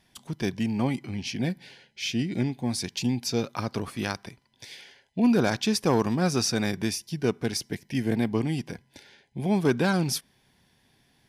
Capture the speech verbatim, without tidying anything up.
scute din noi înșine și, în consecință, atrofiate. Undele acestea urmează să ne deschidă perspective nebănuite. Vom vedea în